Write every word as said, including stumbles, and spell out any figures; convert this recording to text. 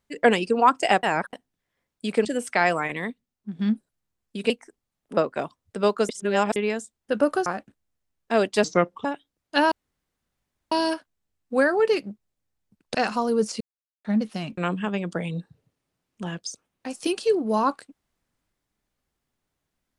or no, you can walk to Epcot. You can to the Skyliner. Mm-hmm. You can take the boat go. The boat goes to the Wheel House Studios. The boat goes. Oh, it just. Uh, uh, where would it? At Hollywood Studios. I'm trying to think. No, I'm having a brain lapse. I think you walk.